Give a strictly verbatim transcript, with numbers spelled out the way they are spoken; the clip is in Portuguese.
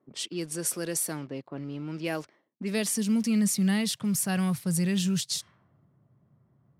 e a desaceleração da economia mundial, diversas multinacionais começaram a fazer ajustes